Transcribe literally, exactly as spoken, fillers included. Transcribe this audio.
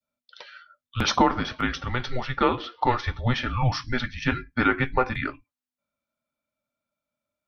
Les cordes per a instruments musicals constitueixen l'ús més exigent per a aquest material.